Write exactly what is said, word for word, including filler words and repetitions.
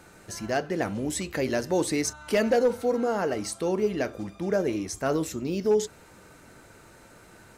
de la música y las voces que han dado forma a la historia y la cultura de Estados Unidos